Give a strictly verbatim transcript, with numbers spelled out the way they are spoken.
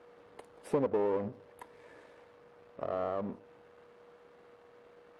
Cinnabon. Um,